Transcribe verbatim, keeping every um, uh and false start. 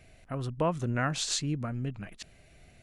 I was above the Nares Sea by midnight.